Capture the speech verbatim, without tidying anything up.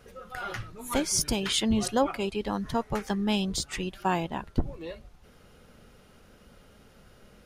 This station is located on top of the Main Street Viaduct.